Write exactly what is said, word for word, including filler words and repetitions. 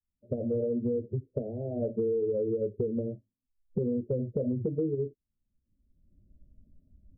tá morando em outro estado, e aí vai ter uma experiência muito bonita.